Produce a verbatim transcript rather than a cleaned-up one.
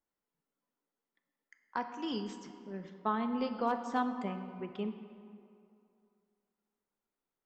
At least we've finally got something we can